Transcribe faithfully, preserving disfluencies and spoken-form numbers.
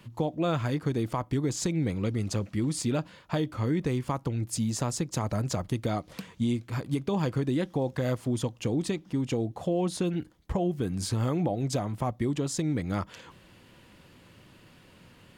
國咧喺佢哋發表嘅聲明裏邊就表示咧係佢哋發動自殺式炸彈襲擊噶，而亦都係佢哋一個嘅附屬組織叫做 Kherson Province 響網站發表咗聲明啊。